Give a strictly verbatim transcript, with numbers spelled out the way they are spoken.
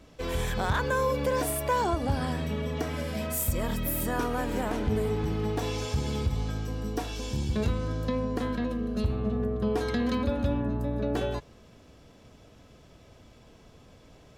А на утро стало сердце оловянным.